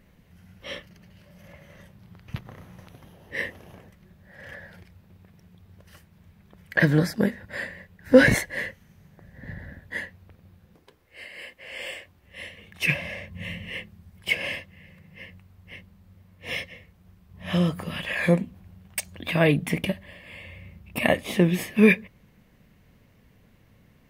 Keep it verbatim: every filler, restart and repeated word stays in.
I've lost my voice. Oh God, I'm trying to ca catch some sort.